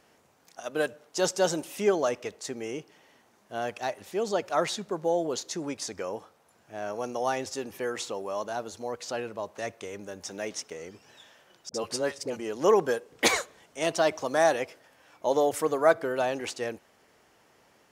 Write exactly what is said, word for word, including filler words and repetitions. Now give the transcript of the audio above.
uh, but it just doesn't feel like it to me. Uh, it feels like our Super Bowl was two weeks ago uh, when the Lions didn't fare so well. I was more excited about that game than tonight's game. So tonight's going to be a little bit anticlimactic, although for the record, I understand